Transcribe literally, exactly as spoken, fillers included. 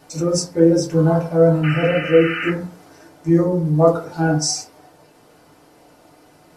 Churros players do not have an inherent right to view mugged hands.